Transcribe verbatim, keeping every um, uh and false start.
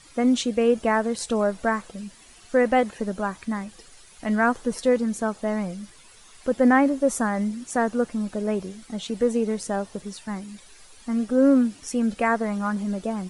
Then she bade gather store of bracken, for a bed for the Black Knight, and Ralph bestirred himself therein. But the Knight of the Sun sat looking at the lady as she busied herself with his friend, and gloom seemed gathering on him again.